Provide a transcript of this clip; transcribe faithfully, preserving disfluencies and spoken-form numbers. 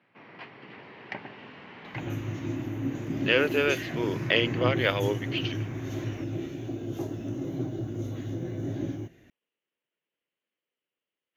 Evet evet, bu Aang var ya, hava bükücü.